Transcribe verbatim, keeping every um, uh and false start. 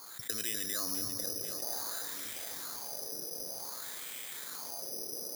تمرين اليوم